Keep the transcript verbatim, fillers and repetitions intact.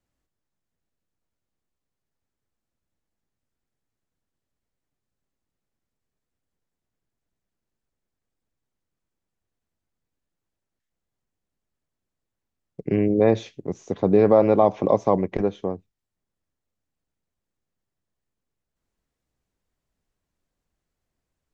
مم، ماشي، بس خلينا بقى نلعب في الأصعب من كده شوية.